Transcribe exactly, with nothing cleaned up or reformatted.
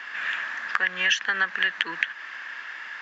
Конечно, наплетут.